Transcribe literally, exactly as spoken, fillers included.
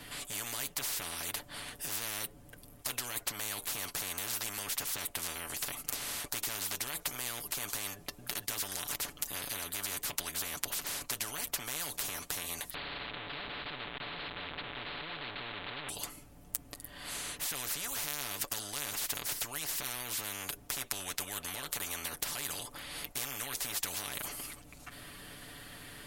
you might decide that a direct mail campaign is the most effective of everything, because the direct mail campaign d- does a lot, and I'll give you a couple examples. The direct mail campaign gets to the prospect before they go to Google. So if you have a list of three thousand people with the word marketing in their title in Northeast Ohio,